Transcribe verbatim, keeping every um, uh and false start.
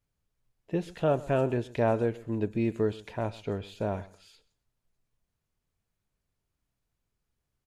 This compound is gathered from the beaver's castor sacs.